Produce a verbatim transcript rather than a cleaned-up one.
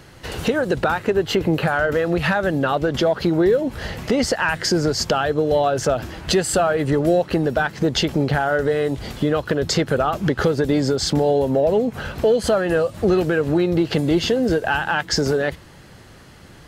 Here at the back of the chicken caravan we have another jockey wheel. This acts as a stabiliser, just so if you walk in the back of the chicken caravan you're not going to tip it up because it is a smaller model. Also in a little bit of windy conditions it acts as an